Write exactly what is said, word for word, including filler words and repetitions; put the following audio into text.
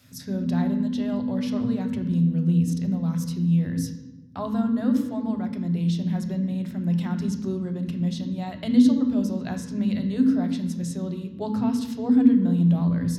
who have died in the jail or shortly after being released in the last two years. Although no formal recommendation has been made from the county's Blue Ribbon Commission yet, initial proposals estimate a new corrections facility will cost four hundred million dollars.